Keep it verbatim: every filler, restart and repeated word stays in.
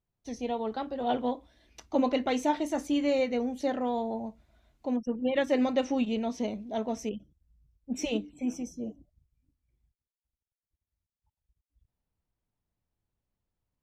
No sé si era volcán, pero algo, como que el paisaje es así de, de un cerro, como si vieras el monte Fuji, no sé, algo así. Sí, sí, sí, sí.